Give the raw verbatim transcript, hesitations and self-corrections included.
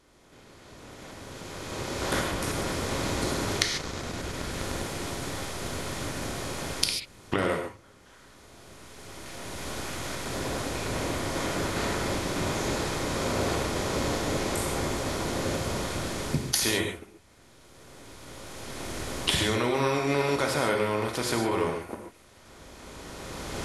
Claro. Sí. Sí, uno, uno, uno nunca sabe, no, no está seguro.